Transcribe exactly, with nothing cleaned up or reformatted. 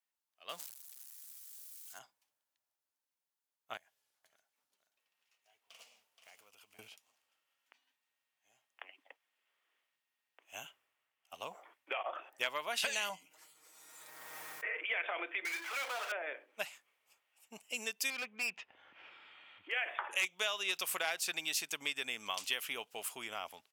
Hello? Ja? Oh ja. Kijken wat er gebeurt. Ja? Ja? Hallo? Dag. Ja, waar was je hey. nou? Jij zou me tien minuten terugbellen. Nee. nee, natuurlijk niet. Yes. Ik belde je toch voor de uitzending. Je zit er middenin, man. Jeffrey Ophoff, goedenavond.